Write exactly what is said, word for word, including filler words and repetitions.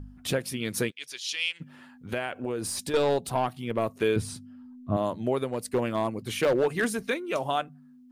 texting and saying it's a shame that was still talking about this uh, more than what's going on with the show. Well, here's the thing, Johan.